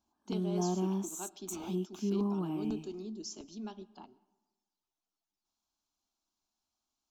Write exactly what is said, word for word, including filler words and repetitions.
Thérèse se trouve rapidement étouffée par la monotonie de sa vie maritale.